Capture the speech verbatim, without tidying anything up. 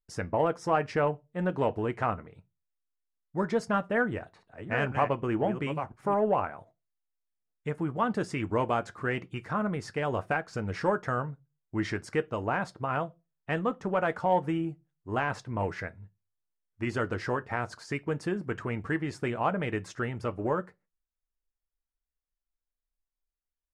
symbolic slideshow in the global economy. We're just not there yet, and probably won't be for a while. If we want to see robots create economy-scale effects in the short term, we should skip the last mile and look to what I call the last motion. These are the short task sequences between previously automated streams of work